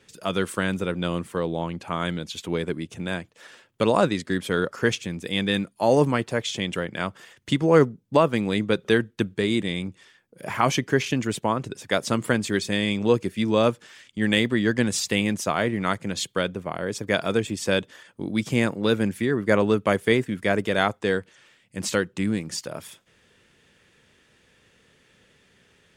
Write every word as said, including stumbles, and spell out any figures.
other friends that I've known for a long time, and it's just a way that we connect. But a lot of these groups are Christians, and in all of my text chains right now, people are lovingly, but they're debating, how should Christians respond to this? I've got some friends who are saying, look, if you love your neighbor, you're going to stay inside. You're not going to spread the virus. I've got others who said, we can't live in fear. We've got to live by faith. We've got to get out there and start doing stuff.